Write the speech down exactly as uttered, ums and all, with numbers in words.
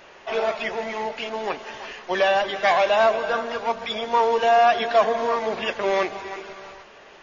هم يوقنون أولئك على هدى من ربهم وأولئك هم المفلحون.